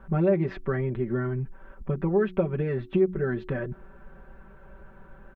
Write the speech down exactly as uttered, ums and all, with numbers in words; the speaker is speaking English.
My leg is sprained, he groaned, but the worst of it is Jupiter is dead.